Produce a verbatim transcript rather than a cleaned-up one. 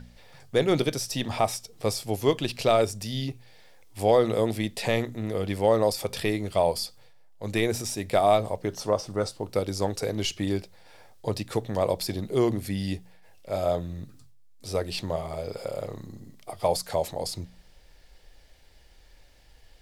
Wenn du ein drittes Team hast, was, wo wirklich klar ist, die wollen irgendwie tanken oder die wollen aus Verträgen raus und denen ist es egal, ob jetzt Russell Westbrook da die Saison zu Ende spielt und die gucken mal, ob sie den irgendwie, ähm, sag ich mal, ähm, rauskaufen aus dem